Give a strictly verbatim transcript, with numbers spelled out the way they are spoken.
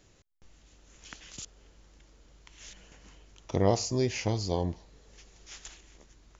красный шазам